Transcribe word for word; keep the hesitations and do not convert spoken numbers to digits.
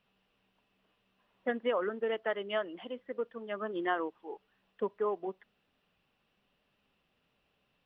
현지 언론들에 따르면 해리스 부통령은 이날 오후 도쿄 모토